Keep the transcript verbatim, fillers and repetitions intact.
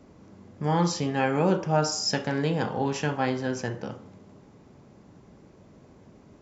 Mount Sinai Road Tuas Second Link and Ocean Financial Centre